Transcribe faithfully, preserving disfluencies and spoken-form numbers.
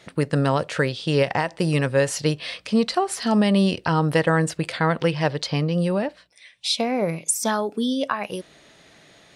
with the military here at the university. Can you tell us how many um, veterans we currently have attending U F? Sure. So we are able